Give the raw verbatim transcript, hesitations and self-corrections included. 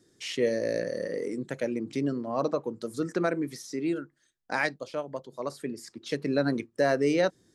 مش انت كلمتني النهارده كنت فضلت مرمي في السرير قاعد بشخبط وخلاص في السكتشات اللي انا جبتها ديت.